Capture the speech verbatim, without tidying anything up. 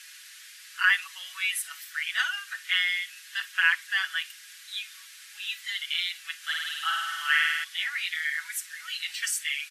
I'm always afraid of, and the fact that, like, you weaved it in with, like, a narrator, it was really interesting.